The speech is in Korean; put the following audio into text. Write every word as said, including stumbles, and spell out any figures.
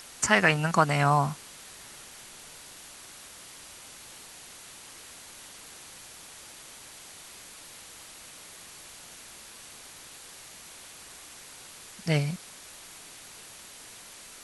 차이가 있는 거네요. 네.